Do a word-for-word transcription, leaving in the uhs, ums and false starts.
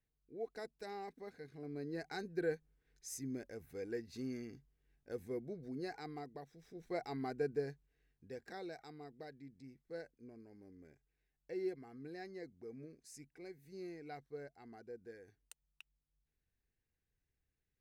Wo katã ƒe xexlẽme nye adre, si me eve le dzĩe, eve bubu nye amagbaƒuƒu ƒe amadede, ɖeka le amagbaɖiɖi ƒe nɔnɔme me eye mamlɛa nye gbemu si klẽ vie la ƒe amadede.